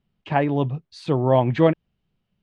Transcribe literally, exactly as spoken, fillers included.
Caleb Serong. Join